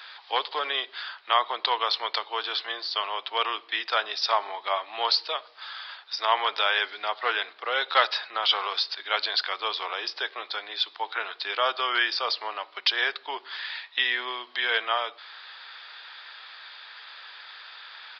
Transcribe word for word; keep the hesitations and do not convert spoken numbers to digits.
otkloni. Nakon toga smo također s ministrom otvorili pitanje samoga mosta. Znamo da je napravljen projekat, nažalost građevinska dozvola isteknuta, nisu pokrenuti radovi i sad smo na početku i bio je na...